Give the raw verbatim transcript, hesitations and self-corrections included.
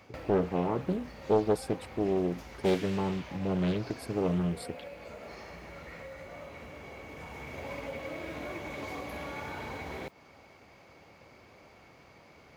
por hobby? Ou você, tipo, teve uma- um momento que você falou, não, isso aqui.